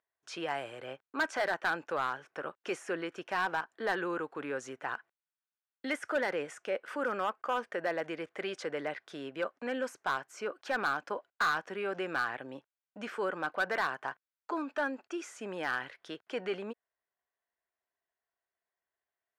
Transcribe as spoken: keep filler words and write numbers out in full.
aeree, ma c'era tanto altro che solleticava la loro curiosità. Le scolaresche furono accolte dalla direttrice dell'archivio nello spazio chiamato Atrio dei Marmi, di forma quadrata, con tantissimi archi che delimitavano